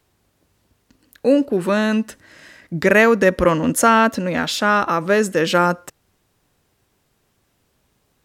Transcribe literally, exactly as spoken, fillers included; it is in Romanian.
Un cuvânt greu de pronunțat, nu-i așa? Aveți deja